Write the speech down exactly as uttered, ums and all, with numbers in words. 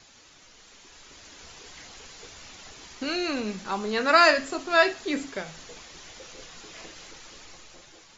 Хм, а мне нравится твоя киска.